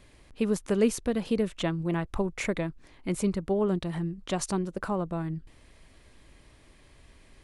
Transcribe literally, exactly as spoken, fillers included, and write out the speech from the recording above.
He was the least bit ahead of Jim when I pulled trigger and sent a ball into him just under the collarbone.